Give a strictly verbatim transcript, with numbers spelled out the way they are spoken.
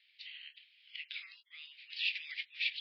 The, the Karl Rove with George Bush's